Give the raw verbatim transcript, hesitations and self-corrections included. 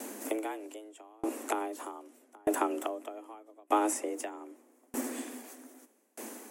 點解唔見咗大潭大潭道對開嗰個巴士站？